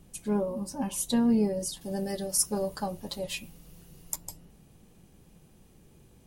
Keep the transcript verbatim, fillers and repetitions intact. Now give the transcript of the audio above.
Rules are still used for the middle school competition.